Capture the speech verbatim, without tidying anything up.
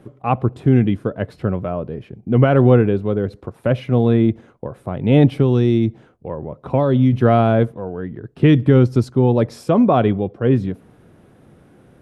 opportunity for external validation, no matter what it is, whether it's professionally or financially or what car you drive or where your kid goes to school. Like, somebody will praise you